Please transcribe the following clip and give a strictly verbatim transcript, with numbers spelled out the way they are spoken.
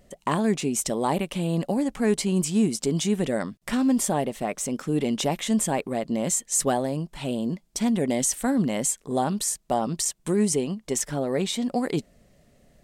Allergies to lidocaine or the proteins used in Juvederm. Common side effects include injection site redness, swelling, pain, tenderness, firmness, lumps, bumps, bruising, discoloration, or itch.